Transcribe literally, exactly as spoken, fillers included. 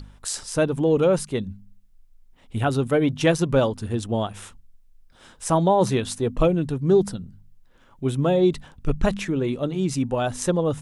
said of Lord Erskine, "He has a very Jezebel to his wife." Salmasius, the opponent of Milton, was made perpetually uneasy by a similar